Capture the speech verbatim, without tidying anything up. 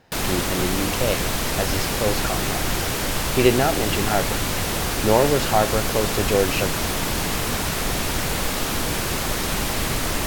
in the U K as his close contact. He did not mention Harper, nor was Harper close to George W.